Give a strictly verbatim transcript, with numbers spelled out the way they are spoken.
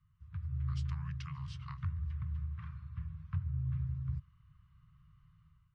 as storytellers have it.